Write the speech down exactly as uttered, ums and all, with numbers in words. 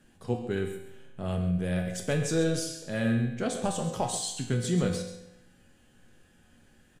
cope with um, their expenses, and just pass on costs to consumers.